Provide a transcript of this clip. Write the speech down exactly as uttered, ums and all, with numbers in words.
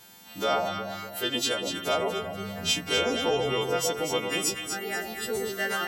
Da, felicitări, Citaro, și pe încă o preoteasă convănuiți.